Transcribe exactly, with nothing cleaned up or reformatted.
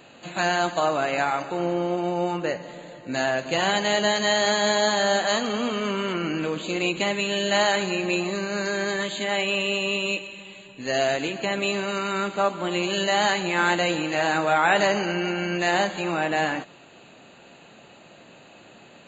ويعقوب ما كان لنا أن نشرك بالله من شيء ذلك من فضل الله علينا وعلى الناس ولكن